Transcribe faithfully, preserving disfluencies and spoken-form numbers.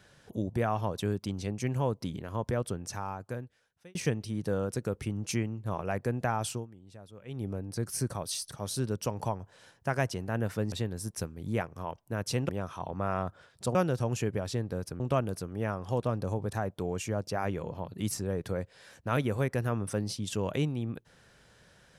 五标哈，就是顶前均后底，然后标准差跟非选题的这个平均哈，来跟大家说明一下说，哎，你们这次考考试的状况大概简单的分现的是怎么样哈？那前段怎么样好吗？中段的同学表现的怎么，中段的怎么样？后段的会不会太多？需要加油哈，以此类推。然后也会跟他们分析说，哎，你们